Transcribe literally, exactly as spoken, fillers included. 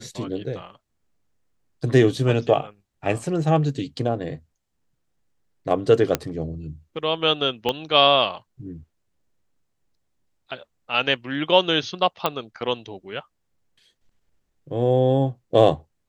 수도 있는데 아니다. 근데 요즘에는 또 그것까지는 안 아. 쓰는 사람들도 있긴 하네. 남자들 같은 경우는. 그러면은 뭔가 음. 아- 안에 물건을 수납하는 그런 도구야? 어, 어.